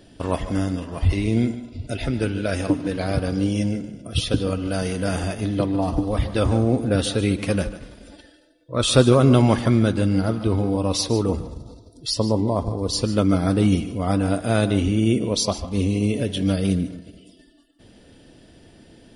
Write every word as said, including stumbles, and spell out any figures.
الرحمن الرحيم. الحمد لله رب العالمين، وأشهد أن لا إله إلا الله وحده لا شريك له، وأشهد أن محمدًا عبده ورسوله صلى الله وسلم عليه وعلى آله وصحبه أجمعين.